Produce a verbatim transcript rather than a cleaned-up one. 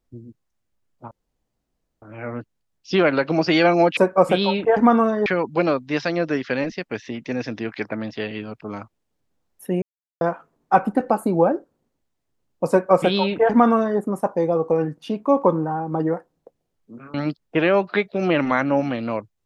Mm, a ver, sí, ¿verdad? Como se llevan ocho sea, o sea, ¿con y qué hermano de ella? ocho, bueno, diez años de diferencia, pues sí, tiene sentido que él también se haya ido a otro lado. Sí. ¿A ti te pasa igual? O sea, o sea, ¿con qué Sí, hermano de ella es más apegado? ¿Con el chico o con la mayor? mm, creo que con mi hermano menor.